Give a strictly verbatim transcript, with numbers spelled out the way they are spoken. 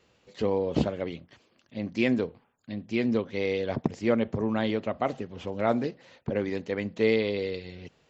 esto salga bien. Entiendo, entiendo que las presiones por una y otra parte pues son grandes, pero evidentemente